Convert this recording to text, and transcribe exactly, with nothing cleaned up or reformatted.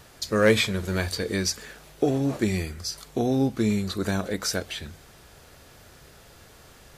inspiration of the metta is all beings, all beings without exception.